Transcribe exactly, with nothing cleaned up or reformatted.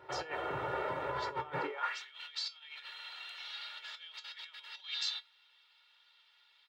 That's it. Slovakia actually on this side. They failed to pick up a point.